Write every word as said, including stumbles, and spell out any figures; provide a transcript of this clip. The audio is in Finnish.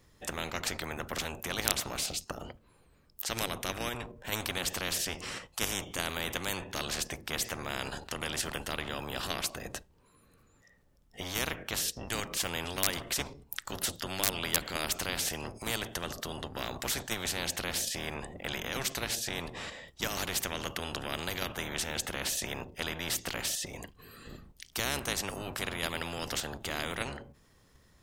kaksikymmentä prosenttia lihasmassastaan. Samalla tavoin henkinen stressi kehittää meitä mentaalisesti kestämään todellisuuden tarjoamia haasteita. Jerkes Dodsonin laiksi kutsuttu malli jakaa stressin miellyttävältä tuntuvaan positiiviseen stressiin, eli eustressiin, ja ahdistavalta tuntuvaan negatiiviseen stressiin, eli distressiin. Käänteisen U-kirjaimen muotoisen käyrän